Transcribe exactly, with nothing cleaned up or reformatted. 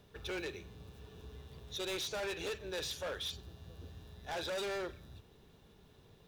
opportunity. So they started hitting this first. As other